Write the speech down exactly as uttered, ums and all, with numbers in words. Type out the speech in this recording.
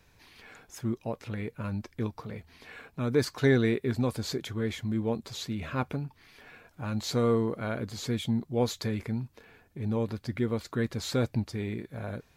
through Otley and Ilkley. Now, this clearly is not a situation we want to see happen, and so uh, a decision was taken in order to give us greater certainty uh,